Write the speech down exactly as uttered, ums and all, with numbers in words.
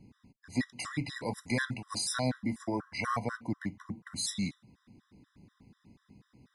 The Treaty of Ghent was signed before Java could be put to sea.